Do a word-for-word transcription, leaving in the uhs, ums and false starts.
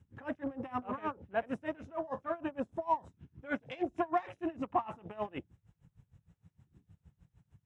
countrymen down the road. That's to say there's no alternative is false. There's insurrection is a possibility.